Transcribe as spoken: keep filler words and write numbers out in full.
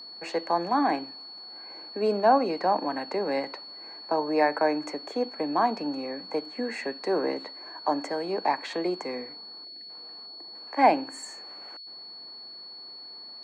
online. We know you don't want to do it, but we are going to keep reminding you that you should do it until you actually do. Thanks.